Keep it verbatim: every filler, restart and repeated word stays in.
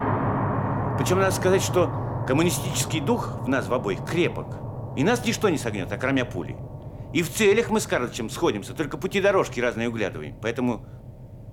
Причем надо сказать, что коммунистический дух в нас в обоих крепок. И нас ничто не согнет, окромя пули. И в целях мы с Карлычем сходимся, только пути дорожки разные углядываем. Поэтому